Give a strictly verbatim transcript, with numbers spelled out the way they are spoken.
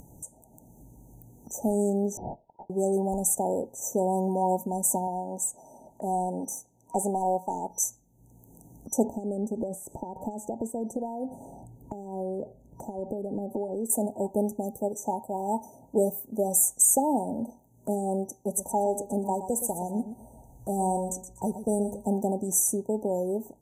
change. I really want to start sharing more of my songs, and as a matter of fact, to come into this podcast episode today, I calibrated my voice and opened my throat chakra with this song, and it's called Invite the Sun, and I think I'm going to be super brave